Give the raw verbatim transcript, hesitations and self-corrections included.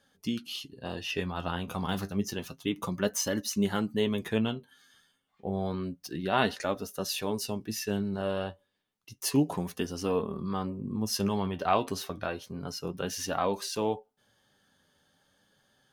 Schema reinkommen, einfach damit sie den Vertrieb komplett selbst in die Hand nehmen können. Und ja, ich glaube, dass das schon so ein bisschen äh, die Zukunft ist. Also man muss ja nur mal mit Autos vergleichen. Also da ist es ja auch so,